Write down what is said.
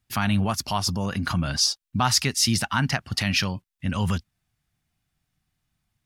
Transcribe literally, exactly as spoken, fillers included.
defining what's possible in commerce. Basket sees the untapped potential in over